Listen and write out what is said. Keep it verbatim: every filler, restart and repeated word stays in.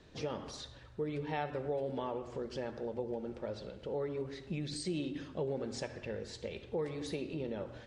jumps where you have the role model, for example, of a woman president, or you you see a woman secretary of state, or you see, you know,